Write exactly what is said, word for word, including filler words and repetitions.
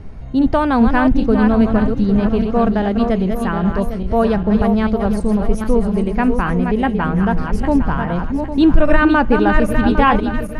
Intona un cantico di nove quartine che ricorda la vita del santo, poi accompagnato dal suono festoso delle campane della banda scompare. In programma per la festività